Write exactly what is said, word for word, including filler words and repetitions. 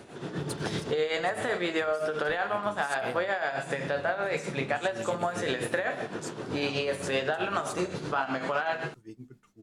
En este video tutorial vamos a voy a este, tratar de explicarles cómo es el strep y este, darle unos tips para mejorar